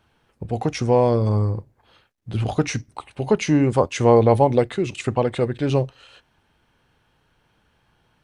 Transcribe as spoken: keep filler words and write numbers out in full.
Pourquoi tu vas, euh, de- pourquoi tu, pourquoi tu, enfin, tu vas la vendre la queue, genre tu fais pas la queue avec les gens.